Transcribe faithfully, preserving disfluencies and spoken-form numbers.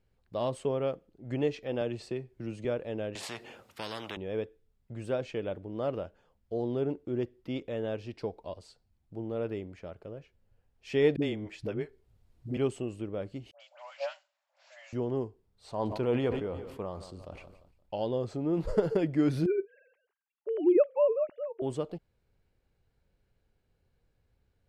Daha sonra güneş enerjisi, rüzgar enerjisi falan dönüyor. Evet, güzel şeyler bunlar da onların ürettiği enerji çok az. Bunlara değinmiş arkadaş. Şeye değinmiş tabii. Biliyorsunuzdur belki. Hidrojen füzyonu santrali yapıyor Fransızlar. Anasının gözü. O zaten